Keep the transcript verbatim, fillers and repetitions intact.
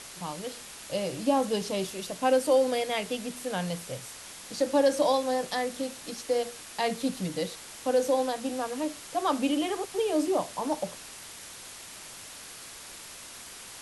kalmış. Ee, yazdığı şey şu, işte parası olmayan erkek gitsin annesi. İşte parası olmayan erkek işte erkek midir? Parası olmayan bilmem ne. Tamam, birileri bunu yazıyor ama o